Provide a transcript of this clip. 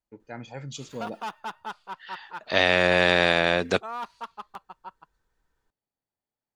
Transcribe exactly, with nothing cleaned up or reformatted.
وبتاع مش عارف انت شفته ولا لا. آه ده